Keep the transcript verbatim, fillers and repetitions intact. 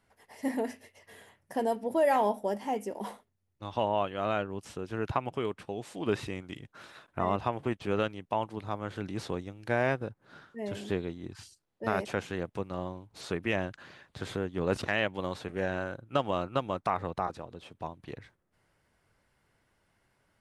可能不会让我活太久。然后哦，原来如此，就是他们会有仇富的心理，然后对他们会觉得你帮助他们是理所应该的，就是对这个意思。那对确实也不能随便，就是有了钱也不能随便那么那么大手大脚的去帮别人。